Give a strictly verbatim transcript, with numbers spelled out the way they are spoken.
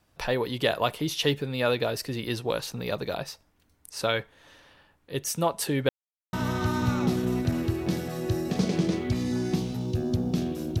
pay what you get. Like, he's cheaper than the other guys because he is worse than the other guys. So it's not too bad.